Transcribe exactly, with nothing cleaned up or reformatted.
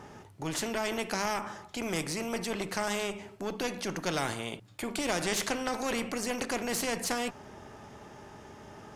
गुलशन राय ने कहा कि मैगजीन में जो लिखा है वो तो एक चुटकुला है, क्योंकि राजेश खन्ना को रिप्रेजेंट करने से अच्छा है